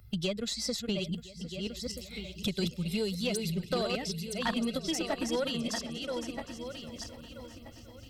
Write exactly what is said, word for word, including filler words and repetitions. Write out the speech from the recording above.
Συγκέντρωση σε σπίτι και το Υπουργείο Υγείας της Βικτόριας αντιμετωπίζει κατηγορίες.